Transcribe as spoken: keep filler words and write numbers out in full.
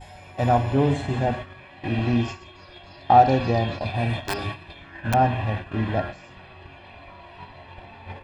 and of those he had released, other than a handful, none have relapsed.